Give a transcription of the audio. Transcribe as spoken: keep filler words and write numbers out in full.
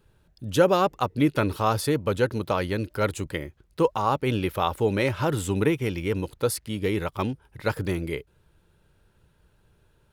جب آپ اپنی تنخواہ سے بجٹ متعین کر چکیں تو آپ ان لفافوں میں ہر زمرے کے لیے مختص کی گئی رقم رکھ دیں گے۔